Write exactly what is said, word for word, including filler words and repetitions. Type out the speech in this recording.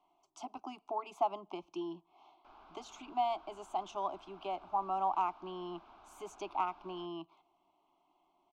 typically forty-seven fifty. This treatment is essential if you get hormonal acne, cystic acne,